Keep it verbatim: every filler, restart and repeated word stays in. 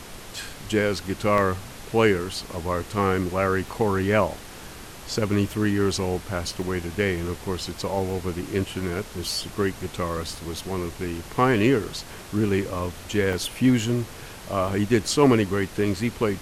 jazz guitar players of our time, Larry Coryell, seventy-three years old, passed away today, and of course it's all over the internet. This great guitarist was one of the pioneers, really, of jazz fusion. Uh, he did so many great things. He played